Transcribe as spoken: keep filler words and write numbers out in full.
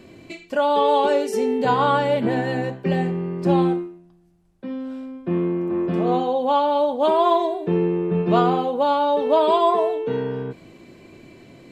Treu sind deine Blätter. Oh, oh, oh, wow, wow, wow.